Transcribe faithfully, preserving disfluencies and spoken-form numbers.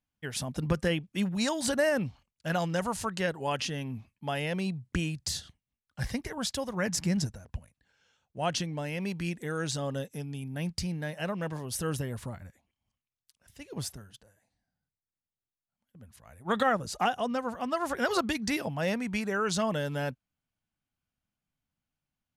or something, but they he wheels it in. And I'll never forget watching Miami beat, I think they were still the Redskins at that point, watching Miami beat Arizona in the nineteen ninety, I don't remember if it was Thursday or Friday. I think it was Thursday. It might have been Friday. Regardless, I, I'll never, I'll never forget. That was a big deal. Miami beat Arizona in that